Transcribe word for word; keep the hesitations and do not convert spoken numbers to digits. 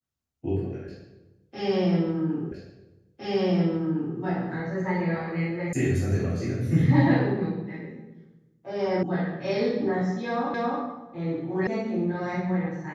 Em, em, bueno, con eso salió en el mes. Sí, bastante conocida. No, terrible. Em, bueno, él nació en una provincia que no es Buenos Aires.